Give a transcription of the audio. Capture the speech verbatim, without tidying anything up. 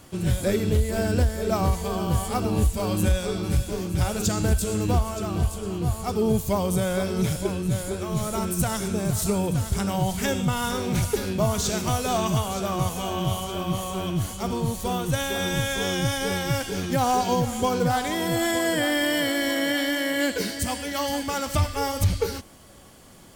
لیلی لیلا ابو فاضل هر چمتون بالا ابو فاضل دارم زحمت رو پناه من باشه حالا حالا ابو فاضل یا ام البنین تا قیام فقط